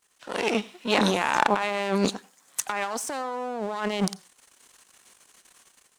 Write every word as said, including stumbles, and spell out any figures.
Yeah. Yeah. I, um, I also wanted